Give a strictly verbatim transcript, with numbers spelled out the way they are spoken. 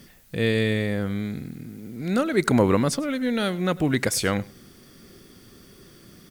Eh, no le vi como broma, solo le vi una, una publicación.